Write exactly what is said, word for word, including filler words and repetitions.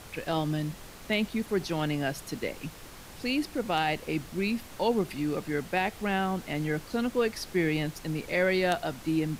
Doctor Ellman, thank you for joining us today. Please provide a brief overview of your background and your clinical experience in the area of D M